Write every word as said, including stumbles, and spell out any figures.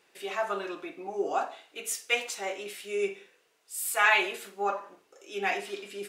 If you have a little bit more, it's better if you save what, you know, if you, if you